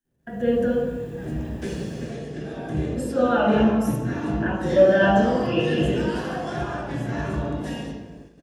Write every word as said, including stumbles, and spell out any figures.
Eso habíamos acordado que